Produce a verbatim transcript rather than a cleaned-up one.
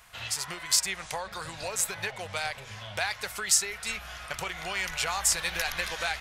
This is moving Steven Parker, who was the nickelback, back to free safety and putting William Johnson into that nickelback